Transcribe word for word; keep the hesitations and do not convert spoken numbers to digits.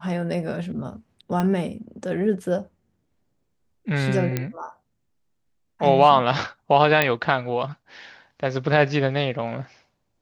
还有那个什么完美的日子，是叫这个嗯，吗？还是什么？我忘了，我好像有看过，但是不太记得内容了。